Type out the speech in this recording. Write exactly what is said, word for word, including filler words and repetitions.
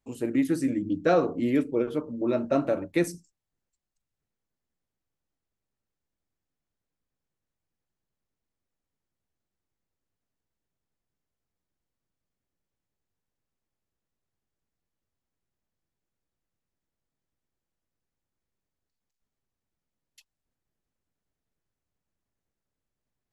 su servicio es ilimitado y ellos por eso acumulan tanta riqueza.